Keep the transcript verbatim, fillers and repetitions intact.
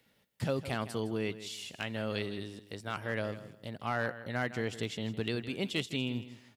co-counsel, which I know is is not heard of in our in our jurisdiction, but it would be interesting